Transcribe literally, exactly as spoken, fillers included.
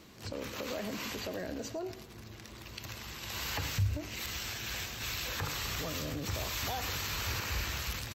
So we'll go ahead and put this over here on this one. Okay. One of them is off back.